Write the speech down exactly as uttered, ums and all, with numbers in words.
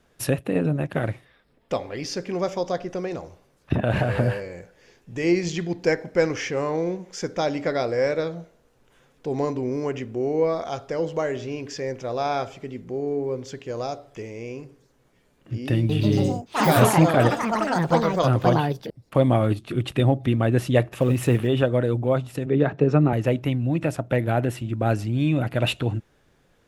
Certeza, né, cara? Então, é isso aqui não vai faltar aqui também não. Desde boteco pé no chão, você tá ali com a galera, tomando uma de boa, até os barzinhos que você entra lá, fica de boa, não sei o que lá, tem. Entendi. E. Assim, Cara, cara. pode, pode falar, Ah, pode pode. falar. Foi mal, eu te eu te interrompi, mas assim, já que tu falou em cerveja, agora eu gosto de cerveja artesanais. Aí tem muito essa pegada assim de barzinho, aquelas torneiras.